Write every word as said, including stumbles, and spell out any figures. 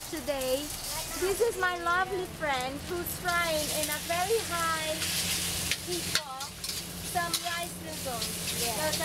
Today, this is my lovely friend who's frying in a very high heat pot some rice noodles. Yeah. So